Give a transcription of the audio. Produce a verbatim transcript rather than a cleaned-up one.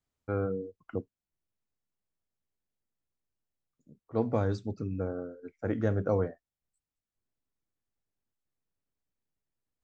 آه، كلوب. كلوب هيظبط ال- الفريق جامد قوي يعني.